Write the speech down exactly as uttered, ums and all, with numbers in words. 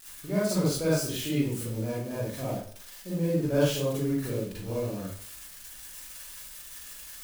We got some asbestos sheeting from the magnetic hut and made the best shelter we could to boil our